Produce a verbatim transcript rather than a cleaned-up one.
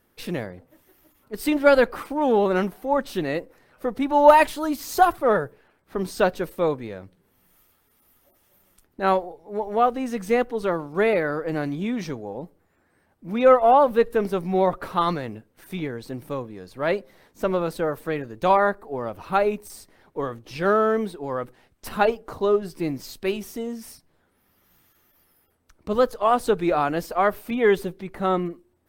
Dictionary. It seems rather cruel and unfortunate for people who actually suffer from such a phobia. Now, w- while these examples are rare and unusual, we are all victims of more common fears and phobias, right? Some of us are afraid of the dark, or of heights, or of germs, or of tight, closed-in spaces. But let's also be honest, our fears have become